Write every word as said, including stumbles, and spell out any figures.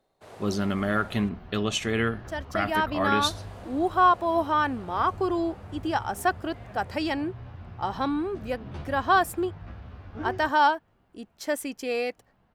was an American illustrator, graphic artist. ऊहापोहान् मा कुरु इति असकृत् कथयन् अहं व्यग्रः अस्मि। अतः इच्छसि चेत्